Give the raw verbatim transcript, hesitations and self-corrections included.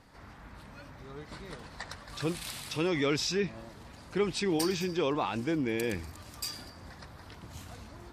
열 시에. 전, 저녁 열 시? 네. 그럼 지금 올리신 지 얼마 안 됐네.